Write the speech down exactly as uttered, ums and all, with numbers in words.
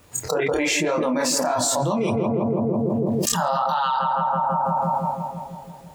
ktorý prišiel do mesta Sodomy a